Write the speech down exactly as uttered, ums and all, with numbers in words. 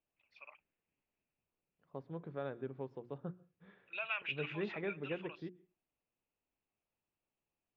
بصراحه. خلاص ممكن فعلا اديله فرصة بصراحة. لا لا، مش اديله بس في فرصه، حاجات اديله بجد فرصه. كتير.